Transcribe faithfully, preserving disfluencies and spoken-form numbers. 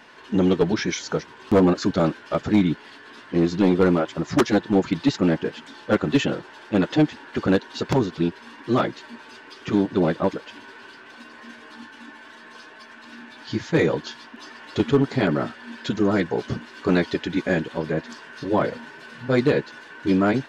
namnogo bushish skar. Roman Sultan Afridi is doing very much unfortunate move. He disconnected air conditioner and attempted to connect supposedly light to the white outlet. He failed to turn camera to the light bulb connected to the end of that wire. By that, we might